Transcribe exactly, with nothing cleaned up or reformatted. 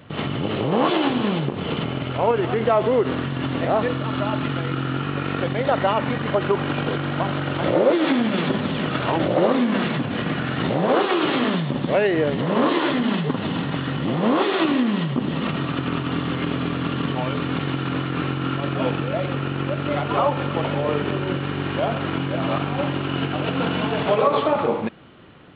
Oh, die klingt auch gut. Ja? Wenn mehr nach Gas gibt, die verschluckt sich. Hey, hey. Ja? Ja.